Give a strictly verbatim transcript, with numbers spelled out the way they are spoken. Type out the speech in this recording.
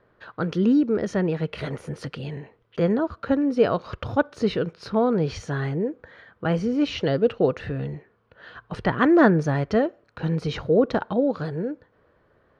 und lieben es, an ihre Grenzen zu gehen. Dennoch können sie auch trotzig und zornig sein, weil sie sich schnell bedroht fühlen. Auf der anderen Seite können sich rote Auren